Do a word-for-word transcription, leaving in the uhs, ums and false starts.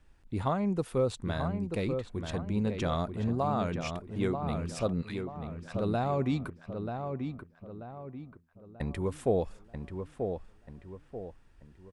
Behind the first man, the gate, which had been ajar, enlarged, the opening suddenly, and a loud eager, and a loud eager, and a loud eager, into a fourth, into a fourth, into a fourth, into a